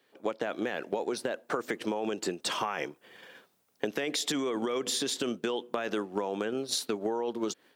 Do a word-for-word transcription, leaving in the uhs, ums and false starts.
what that meant. What was that perfect moment in time? And thanks to a road system built by the Romans, the world was